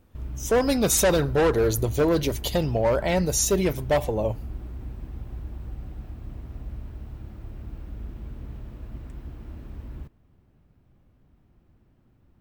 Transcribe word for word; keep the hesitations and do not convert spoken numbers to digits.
Forming the southern border is the village of Kenmore and the city of Buffalo.